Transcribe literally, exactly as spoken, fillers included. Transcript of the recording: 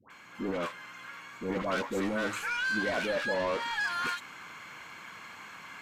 you know, when nobody say nothing, you got that part.